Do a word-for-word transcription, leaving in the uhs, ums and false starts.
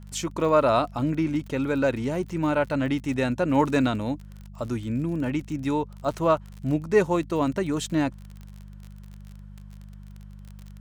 ಶುಕ್ರವಾರ ಅಂಗ್ಡಿಲಿ ಕೆಲ್ವೆಲ್ಲ ರಿಯಾಯ್ತಿ ಮಾರಾಟ ನಡೀತಿದೆ ಅಂತ ನೋಡ್ದೆ ನಾನು. ಅದು ಇನ್ನೂ ನಡೀತಿದ್ಯೋ ಅಥ್ವಾ ಮುಗ್ದೇ ಹೋಯ್ತೋ ಅಂತ ಯೋಚ್ನೆ ಆಗ್ತಿದೆ.